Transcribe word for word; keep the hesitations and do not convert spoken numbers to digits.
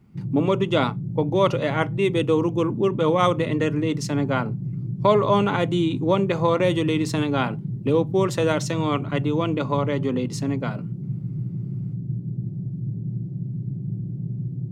Mamadou Dia ko goto e ardiɓe dowrugol ɓurɓe wawde e nder leydi Sénégal. Hol on adi wonde hoorejo leydi Sénégal. Léopold Sédar Senghor adi wonde hoorejo leydi Sénégal.